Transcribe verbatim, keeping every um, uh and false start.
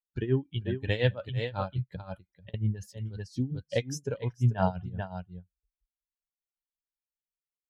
priu ina greva incarica en ina situaziun extraordinaria.